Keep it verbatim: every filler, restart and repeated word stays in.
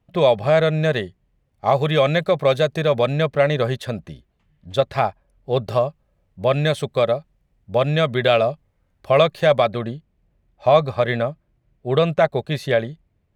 ତୁ ଅଭୟାରଣ୍ୟରେ ଆହୁରି ଅନେକ ପ୍ରଜାତିର ବନ୍ୟପ୍ରାଣୀ ରହିଛନ୍ତି ଯଥା ଓଧ, ବନ୍ୟ ଶୂକର, ବନ୍ୟ ବିଡ଼ାଳ, ଫଳଖିଆ ବାଦୁଡ଼ି, ହଗ୍ ହରିଣ, ଉଡ଼ନ୍ତା କୋକିଶିଆଳି ।